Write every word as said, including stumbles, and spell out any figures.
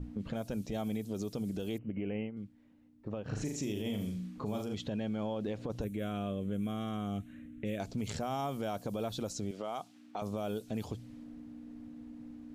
מבחינת הנטייה המינית והזהות המגדרית בגילאים כבר יחסית צעירים. כמובן זה משתנה מאוד איפה אתה גר ומה התמיכה והקבלה של הסביבה, אבל אני חושב